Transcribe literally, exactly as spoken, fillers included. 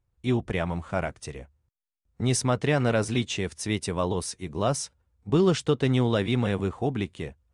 и упрямом характере. Несмотря на различия в цвете волос и глаз, было что-то неуловимое в их облике,